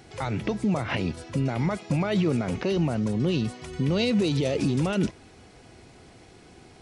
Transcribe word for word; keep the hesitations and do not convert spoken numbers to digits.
Antuk mahai namak mayo nangke manunui nueve ya iman